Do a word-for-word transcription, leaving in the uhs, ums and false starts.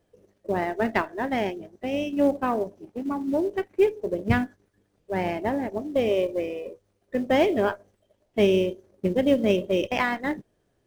Và quan trọng đó là những cái nhu cầu, những cái mong muốn cấp thiết của bệnh nhân, và đó là vấn đề về kinh tế nữa. Thì những cái điều này thì a i nó